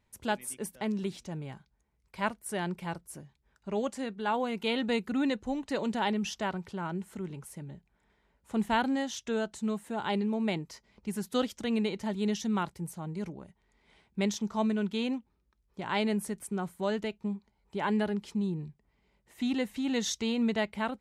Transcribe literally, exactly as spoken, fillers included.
Platz ist ein Lichtermeer. Kerze an Kerze. Rote, blaue, gelbe, grüne Punkte unter einem sternklaren Frühlingshimmel. Von Ferne stört nur für einen Moment dieses durchdringende italienische Martinshorn die Ruhe. Menschen kommen und gehen, die einen sitzen auf Wolldecken, die anderen knien. Viele, viele stehen mit der Kerze